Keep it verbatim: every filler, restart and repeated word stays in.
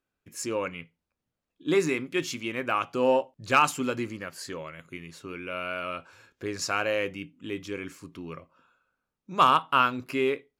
L'esempio ci viene dato già sulla divinazione, quindi sul uh, pensare di leggere il futuro, ma anche